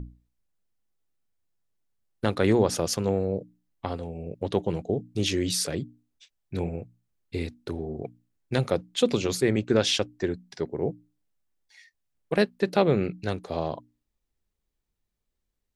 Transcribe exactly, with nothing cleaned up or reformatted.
なんか要はさ、その、あの、男の子、にじゅういっさいの、えーっと、なんかちょっと女性見下しちゃってるってところこれって多分、なんか、